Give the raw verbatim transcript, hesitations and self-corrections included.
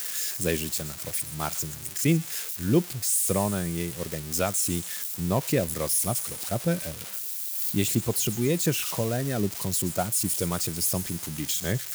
Zajrzyjcie na profil Marty na LinkedIn lub stronę jej organizacji nokia wrocław kropka p l. Jeśli potrzebujecie szkolenia lub konsultacji w temacie wystąpień publicznych,